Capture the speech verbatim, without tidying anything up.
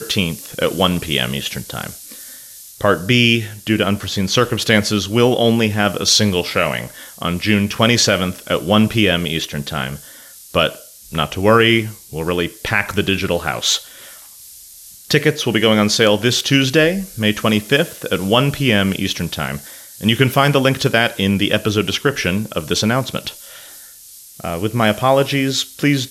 thirteenth at one p.m. Eastern Time. Part B, due to unforeseen circumstances, will only have a single showing on June twenty-seventh at one p.m. Eastern Time. But not to worry, we'll really pack the digital house. Tickets will be going on sale this Tuesday, May twenty-fifth at one p.m. Eastern Time, and you can find the link to that in the episode description of this announcement. Uh, with my apologies, please